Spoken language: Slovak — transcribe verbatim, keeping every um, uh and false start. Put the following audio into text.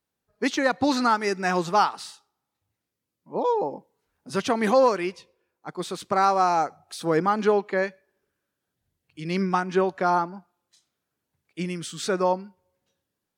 Vieš čo, ja poznám jedného z vás. Ó, začal mi hovoriť, ako sa správa k svojej manželke, k iným manželkám, k iným susedom.